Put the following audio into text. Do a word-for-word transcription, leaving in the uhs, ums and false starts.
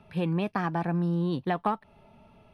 เพ็ญเมตตาบารมีแล้วก็